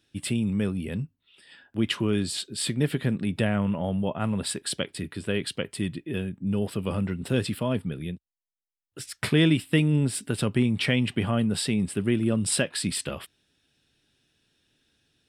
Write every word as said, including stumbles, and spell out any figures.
eighteen million, which was significantly down on what analysts expected, because they expected uh, north of one hundred thirty-five million. It's clearly things that are being changed behind the scenes, the really unsexy stuff.